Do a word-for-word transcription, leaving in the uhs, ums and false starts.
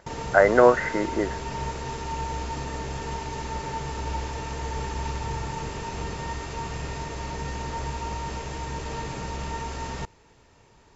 I know she is.